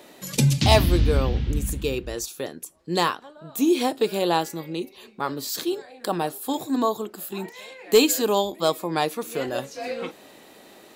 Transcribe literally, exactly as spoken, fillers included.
Every girl needs a gay best friend. Nou, die heb ik helaas nog niet. Maar misschien kan mijn volgende mogelijke vriend deze rol wel voor mij vervullen.